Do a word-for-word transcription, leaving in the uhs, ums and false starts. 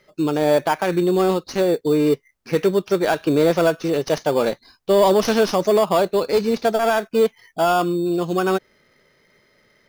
মানে টাকার বিনিময়ে হচ্ছে ওই ঘেটুপুত্রকে আর কি মেরে ফেলার চে- চেষ্টা করে। তো অবশেষে সফল হয়। তো এই জিনিসটা দ্বারা আর কি আহ হুমায়ুন আহমেদ